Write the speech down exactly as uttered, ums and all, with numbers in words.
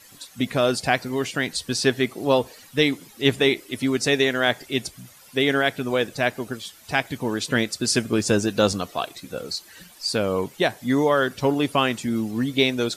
because tactical restraint specific. Well, they if they if you would say they interact, it's they interact in the way that tactical tactical restraint specifically says it doesn't apply to those. So yeah, you are totally fine to regain those